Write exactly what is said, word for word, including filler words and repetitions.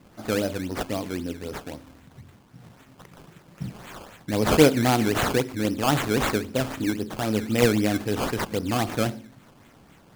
eleven, we'll start reading at verse one. Now a certain man was sick, named Lazarus, of Bethany, the town of Mary and her sister Martha.